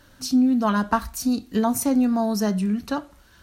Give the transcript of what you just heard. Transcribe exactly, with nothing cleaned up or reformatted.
Continue dans la partie l'enseignement aux adultes.